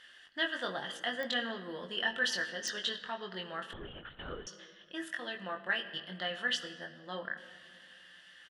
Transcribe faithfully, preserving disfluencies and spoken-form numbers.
Nevertheless, as a general rule, the upper surface, which is probably more fully exposed, is colored more brightly and diversely than the lower.